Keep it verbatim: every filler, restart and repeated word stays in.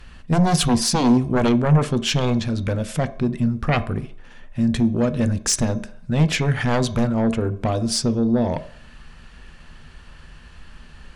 In this we see what a wonderful change has been effected in property, and to what an extent nature has been altered by the civil law.